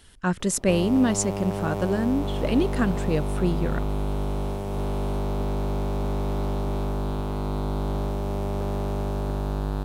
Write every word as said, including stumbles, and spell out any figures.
After Spain, my second fatherland, any country of free Europe.